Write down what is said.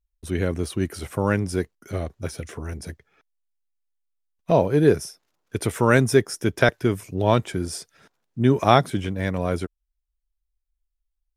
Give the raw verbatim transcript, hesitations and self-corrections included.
we have this week is a forensic, uh, I said forensic. Oh, it is. It's a forensics detective launches new oxygen analyzer